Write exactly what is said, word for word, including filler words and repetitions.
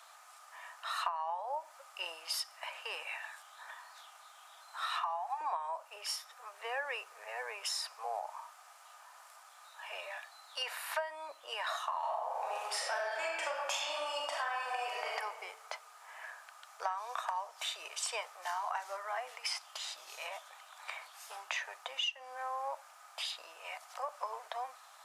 How is here. How Mao is very, very small here. 一分一毫 means a little teeny tiny little bit. 狼毫铁线. Now I will write this 铁 in traditional 铁. Uh oh, don't